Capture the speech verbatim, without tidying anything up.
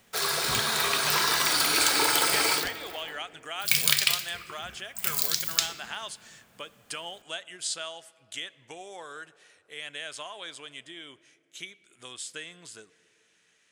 While you're out in the garage working on that project or working around the house, but don't let yourself get bored. And as always, when you do, keep those things that